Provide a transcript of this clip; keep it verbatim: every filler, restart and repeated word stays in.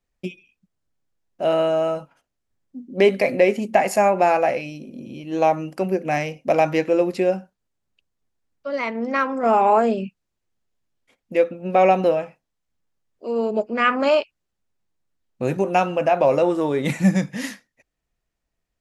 Ờ, bên cạnh đấy thì tại sao bà lại làm công việc này? Bà làm việc được lâu chưa? Tôi làm năm rồi. Được bao năm rồi? Ừ, một năm ấy. Mới một năm mà đã bỏ lâu rồi.